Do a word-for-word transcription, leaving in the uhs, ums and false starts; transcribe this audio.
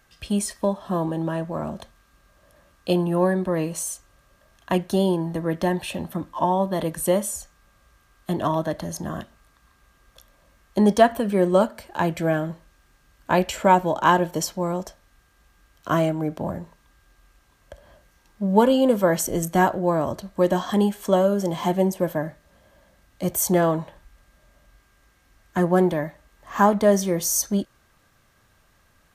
peaceful home in my world. In your embrace, I gain the redemption from all that exists and all that does not. In the depth of your look, I drown. I travel out of this world. I am reborn. What a universe is that world where the honey flows in heaven's river. It's known. I wonder, how does your sweet